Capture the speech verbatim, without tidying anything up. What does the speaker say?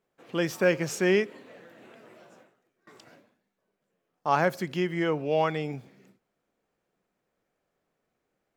Please take a seat. I have to give you a warning.